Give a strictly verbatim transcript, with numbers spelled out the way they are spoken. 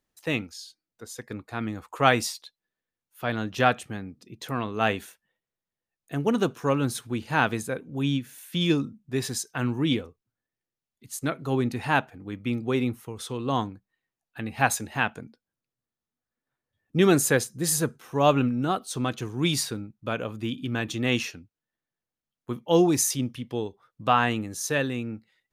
things: the second coming of Christ, final judgment, eternal life. And one of the problems we have is that we feel this is unreal. It's not going to happen. We've been waiting for so long, and it hasn't happened. Newman says this is a problem not so much of reason, but of the imagination. We've always seen people buying and selling,